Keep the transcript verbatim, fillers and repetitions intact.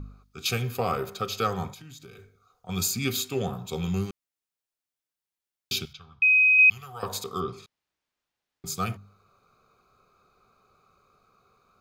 The Chang five touched down on Tuesday on the Sea of Storms on the moon to lunar rocks to Earth. Since